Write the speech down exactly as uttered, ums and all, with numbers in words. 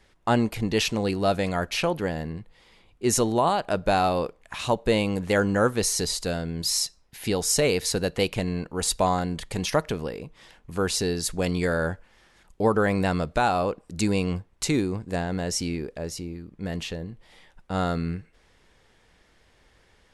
unconditionally loving our children is a lot about helping their nervous systems feel safe so that they can respond constructively, versus when you're ordering them about, doing to them, as you as you mentioned. Um,